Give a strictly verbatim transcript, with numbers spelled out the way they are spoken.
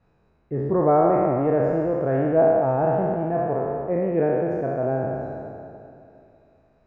Es probable que hubiera sido traída a Argentina por emigrantes catalanes.